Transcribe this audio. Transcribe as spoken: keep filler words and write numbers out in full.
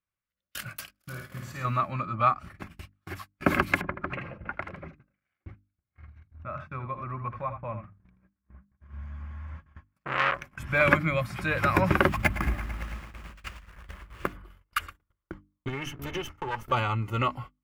So you can see on that one at the back, that's still got the rubber flap on. Just bear with me whilst I take that off. They just, they just pull off by hand, they're not